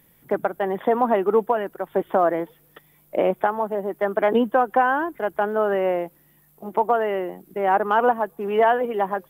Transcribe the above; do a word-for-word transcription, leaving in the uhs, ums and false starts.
que pertenecemos al grupo de profesores. Eh, estamos desde tempranito acá tratando de un poco de, de armar las actividades y las acciones